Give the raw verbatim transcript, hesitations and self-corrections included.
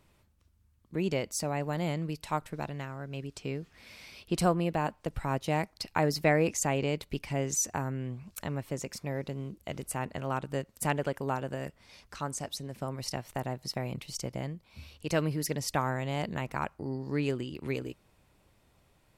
read it. So I went in, we talked for about an hour, maybe two. He told me about the project. I was very excited because um, I'm a physics nerd, and, and it sound, and a lot of the it sounded like a lot of the concepts in the film were stuff that I was very interested in. He told me he was going to star in it, and I got really, really